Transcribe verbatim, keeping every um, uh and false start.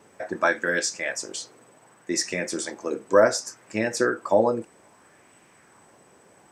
affected by various cancers. These cancers include breast cancer, colon